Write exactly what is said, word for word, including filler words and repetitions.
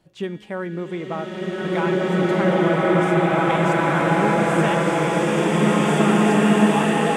Jim Carrey movie about a guy whose entire life was based on a movie set.